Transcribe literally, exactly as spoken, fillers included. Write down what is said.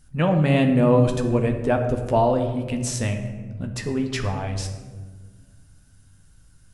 No man knows to what a depth of folly he can sink until he tries.